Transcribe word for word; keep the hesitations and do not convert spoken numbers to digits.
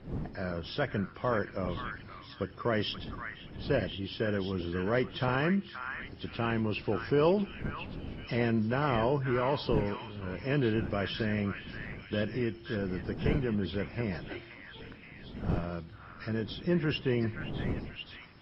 a second part of what Christ said. He said it was the right time, that the time was fulfilled, and now he also uh, ended it by saying that it uh, that the kingdom is at hand. Uh, and it's interesting